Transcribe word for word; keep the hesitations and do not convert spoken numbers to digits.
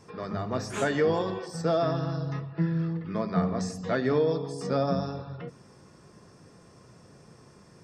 Но нам остается, но нам остается